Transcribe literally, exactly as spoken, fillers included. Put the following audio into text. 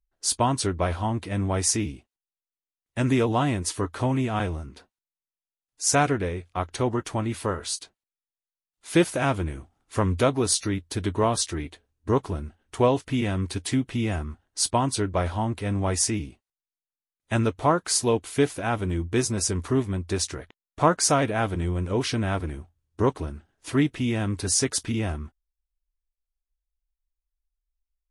Sponsored by Honk N Y C and the Alliance for Coney Island. Saturday, October twenty-first. Fifth Avenue, from Douglas Street to DeGraw Street, Brooklyn, twelve p m to two p m, sponsored by Honk N Y C and the Park Slope Fifth Avenue Business Improvement District. Parkside Avenue and Ocean Avenue, Brooklyn, three p m to six p m